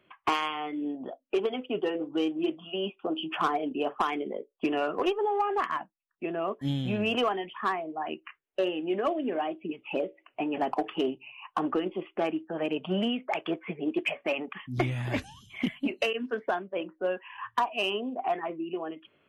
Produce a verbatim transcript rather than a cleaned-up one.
And even if you don't win, you at least want to try and be a finalist, you know, or even a runner-up, you know. Mm. You really want to try and, like, aim. You know, when you're writing a test and you're like, okay, I'm going to study so that at least I get seventy percent. Yeah. You aim for something. So I aimed and I really wanted